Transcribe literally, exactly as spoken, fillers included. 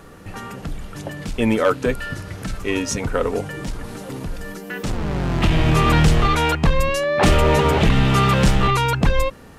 in the Arctic is incredible.